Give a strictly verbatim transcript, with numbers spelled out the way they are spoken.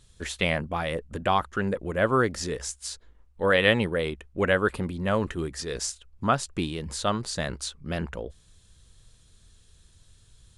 understand by it the doctrine that whatever exists, or at any rate whatever can be known to exist, must be in some sense mental.